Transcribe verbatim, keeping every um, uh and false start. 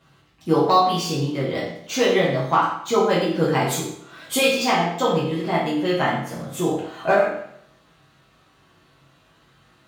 有包庇嫌疑的人确认的话，就会立刻开除。所以接下来重点就是看林非凡怎么做，而